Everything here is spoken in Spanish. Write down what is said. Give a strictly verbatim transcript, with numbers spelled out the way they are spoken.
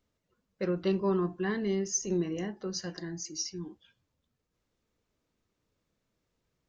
pero tengo unos planes inmediatos a transición.